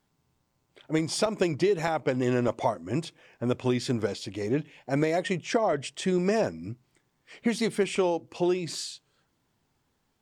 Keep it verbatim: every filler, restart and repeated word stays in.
I mean, something did happen in an apartment, and the police investigated, and they actually charged two men. Here's the official police